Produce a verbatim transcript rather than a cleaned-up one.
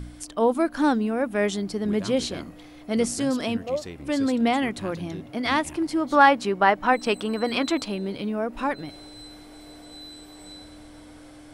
Overcome your aversion to the magician and assume a friendly manner toward him and ask him to oblige you by partaking of an entertainment in your apartment.